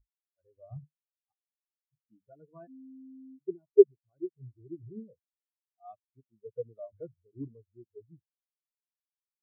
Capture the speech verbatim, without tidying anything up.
अरे वाह, टीका लगवाया, लेकिन आपको बुखार या कमजोरी नहीं है। आपकी कुव्वत-ए-मुदाफ़अत जरूर मजबूत होगी।